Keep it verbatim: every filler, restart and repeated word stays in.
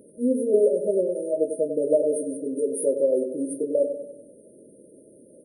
Usually, I'm coming out of from the letters we can get so far, please, the left.